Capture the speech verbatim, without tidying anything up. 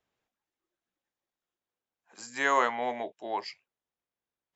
сделай мому позже